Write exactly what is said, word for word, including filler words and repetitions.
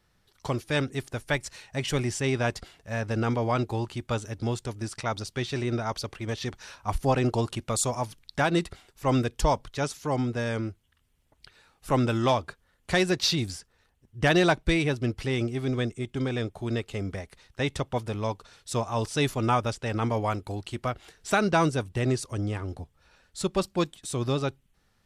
confirm if the facts actually say that uh, the number one goalkeepers at most of these clubs, especially in the Absa Premiership, are foreign goalkeepers. So I've done it from the top, just from the from the log. Kaizer Chiefs, Daniel Akpeyi has been playing even when Itumeleng Khune came back. They top of the log, so I'll say for now that's their number one goalkeeper. Sundowns have Dennis Onyango. SuperSport, so those are